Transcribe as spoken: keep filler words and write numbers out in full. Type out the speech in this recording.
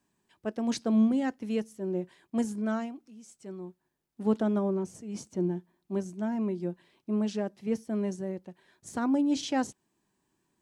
Потому что мы ответственны, мы знаем истину. Вот она у нас истина. Мы знаем ее, и мы же ответственны за это. Самый несчастный